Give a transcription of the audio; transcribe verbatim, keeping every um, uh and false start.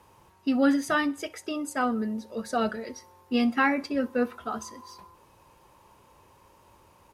He was assigned sixteen salmons or "sagos", the entirety of both classes.